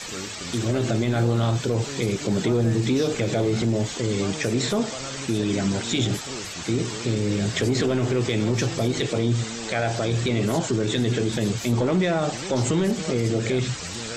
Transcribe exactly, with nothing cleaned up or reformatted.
Y bueno, también algunos otros, eh, como te digo, embutidos, que acá le decimos eh, chorizo y la morcilla, ¿sí? Eh, chorizo, bueno, creo que en muchos países, por ahí cada país tiene, ¿no?, su versión de chorizo. En, en Colombia consumen eh, lo que es